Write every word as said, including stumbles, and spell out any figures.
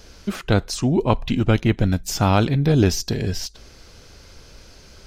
Prüft dazu, ob die übergebene Zahl in der Liste ist.